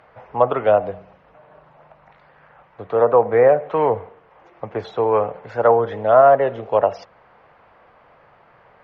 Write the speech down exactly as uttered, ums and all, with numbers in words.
madrugada. doutor Adalberto, uma pessoa extraordinária, de um coração